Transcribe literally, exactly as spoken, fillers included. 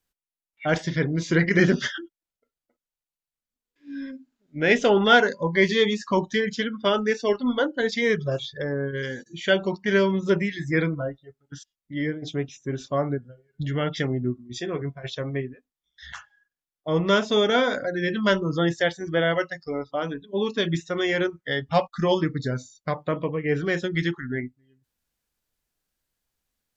Her seferinde sürekli dedim. Neyse onlar o gece biz kokteyl içelim falan diye sordum ben. Hani şey dediler. Eee, şu an kokteyl havamızda değiliz. Yarın belki yaparız. Yarın içmek isteriz falan dediler. Cuma akşamıydı o gün için. O gün Perşembeydi. Ondan sonra hani dedim ben de o zaman isterseniz beraber takılalım falan dedim. Olur tabii biz sana yarın e, pub crawl yapacağız. Pub'dan pub'a gezme en son gece kulübüne gitmeyi.